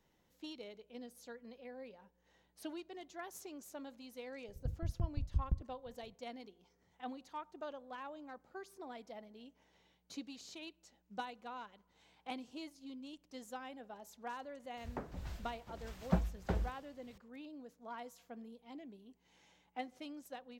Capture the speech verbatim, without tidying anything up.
defeated in a certain area. So we've been addressing some of these areas. The first one we talked about was identity. And we talked about allowing our personal identity to be shaped by God and his unique design of us rather than by other voices, or rather than agreeing with lies from the enemy and things that we